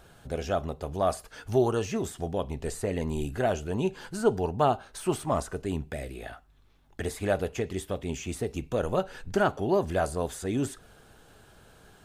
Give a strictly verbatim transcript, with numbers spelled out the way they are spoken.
Държавната власт въоръжил свободните селяни и граждани за борба с Османската империя. През хиляда четиристотин шейсет и първа Дракула влязъл в съюз